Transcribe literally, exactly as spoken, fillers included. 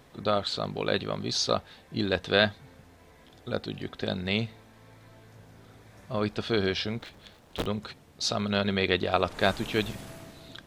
A Dark Sunból egy van vissza, illetve le tudjuk tenni, ahogy itt a főhősünk, tudunk summonölni még egy állatkát, úgyhogy